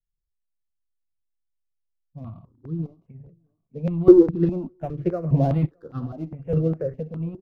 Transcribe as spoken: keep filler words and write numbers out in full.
हाँ, वही है चीज़ें। लेकिन वही है कि लेकिन कम से कम हमारे हमारी टीचर रोल्स ऐसे तो नहीं